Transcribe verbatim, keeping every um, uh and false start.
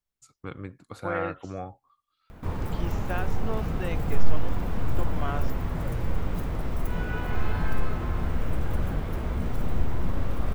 Me- me- o sea, Pues como... quizás los de que son un poquito más como